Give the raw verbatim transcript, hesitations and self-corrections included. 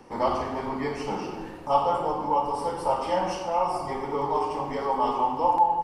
raczej tego nie przeżył. Na pewno była to sepsa ciężka, z niewydolnością wielonarządową.